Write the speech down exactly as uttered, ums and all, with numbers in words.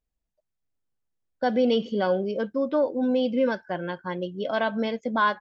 कभी नहीं खिलाऊंगी, और तू तो उम्मीद भी मत करना खाने की। और अब मेरे से बात